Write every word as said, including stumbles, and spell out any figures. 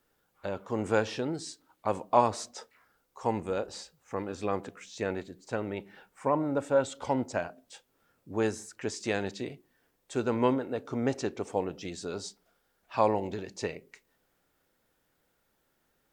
uh, conversions. I've asked converts from Islam to Christianity to tell me from the first contact with Christianity to the moment they committed to follow Jesus, how long did it take?